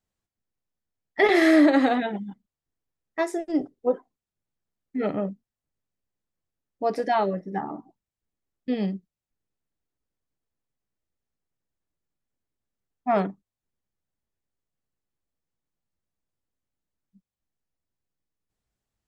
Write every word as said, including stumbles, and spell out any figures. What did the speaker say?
它是我，嗯嗯，我知道，我知道，嗯嗯